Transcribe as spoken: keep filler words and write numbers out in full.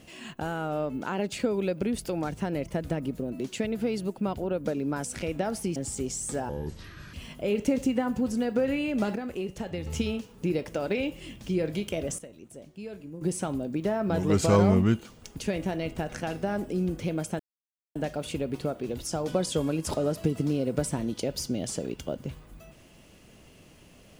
არაჩვეულებრივ სტუმართან ერთად დაგიბრუნდით. ჩვენი Facebook მაყურებელი მას ხედავს ის ერთ-ერთი დამფუძნებელი, მაგრამ ერთადერთი დირექტორი გიორგი კერესელიძე. გიორგი, მოგესალმები და მადლობა რომ ჩვენთან ერთად ხარ და იმ თემასთან დაკავშირებით ვაპირებთ საუბარს, რომელიც ყველას ბედნიერებას ანიჭებს, მე ასე ვიტყოდი.